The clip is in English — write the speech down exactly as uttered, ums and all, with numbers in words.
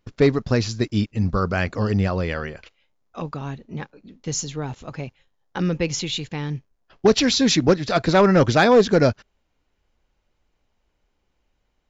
favorite places to eat in Burbank or in the L A area? Oh, God. Now, this is rough. Okay. I'm a big sushi fan. What's your sushi? What? Because I want to know, because I always go to